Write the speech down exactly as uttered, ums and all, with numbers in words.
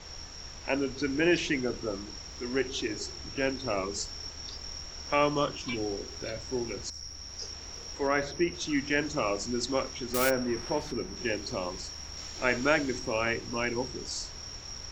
and the diminishing of them, the riches, the Gentiles, how much more their fullness? For I speak to you Gentiles, inasmuch as I am the apostle of the Gentiles, I magnify mine office,